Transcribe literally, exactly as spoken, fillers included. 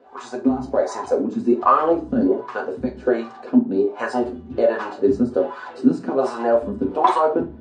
which is a glass brake sensor, which is the only thing that the factory company hasn't added into their system. So this covers us now from the doors open